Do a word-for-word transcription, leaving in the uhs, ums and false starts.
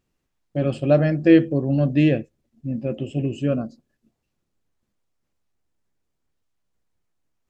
pero solamente por unos días, mientras tú solucionas.